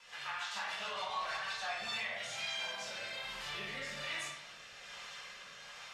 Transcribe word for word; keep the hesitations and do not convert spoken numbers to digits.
Hashtag hello, hashtag Paris. Oh, sorry. It is